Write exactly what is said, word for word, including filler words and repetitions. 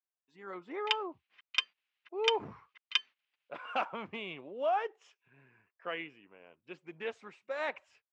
Zero zero. Woo. I mean, what? Crazy, man. Just the disrespect.